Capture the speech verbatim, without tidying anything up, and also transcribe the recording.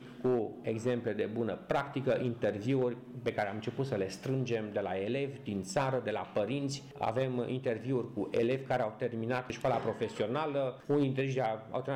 cu exemple de bună practică, interviuri pe care am început să le strângem de la elevi din țară, de la părinți. Avem interviuri cu elevi care au terminat școala profesională, unii dintre ei au terminat